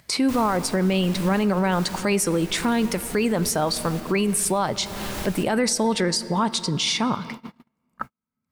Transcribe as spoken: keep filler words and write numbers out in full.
Two guards remained running around crazily trying to free themselves from green sludge, but the other soldiers watched in shock.